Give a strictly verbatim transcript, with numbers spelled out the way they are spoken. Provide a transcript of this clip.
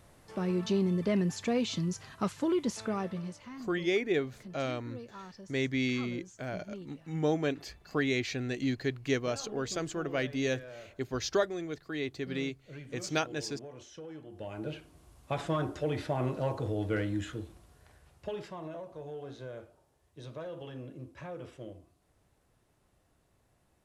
by Eugene in the demonstrations are fully described in his handbook. Creative, um, maybe uh, moment creation that you could give us, or some sort of idea. If we're struggling with creativity, it's not necessarily water soluble binder. I find polyphenol alcohol very useful. Polyphenol alcohol is a is available in, in powder form.